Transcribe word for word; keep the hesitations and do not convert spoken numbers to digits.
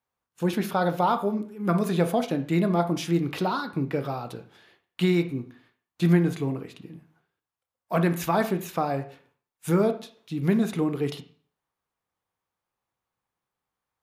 Wo ich mich frage, warum, man muss sich ja vorstellen, Dänemark und Schweden klagen gerade gegen die Mindestlohnrichtlinie. Und im Zweifelsfall wird die Mindestlohnrichtlinie